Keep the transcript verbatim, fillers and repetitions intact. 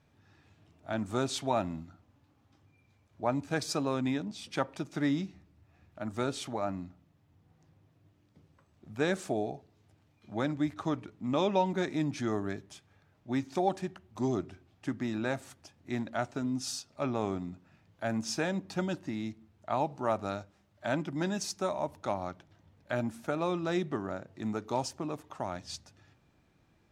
and verse one. First Thessalonians chapter three and verse one. Therefore, when we could no longer endure it, we thought it good to be left in Athens alone, and send Timothy, our brother and minister of God, and fellow laborer in the gospel of Christ,